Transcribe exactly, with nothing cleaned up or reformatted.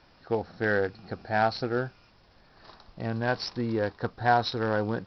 picofarad capacitor, and that's the uh, capacitor I went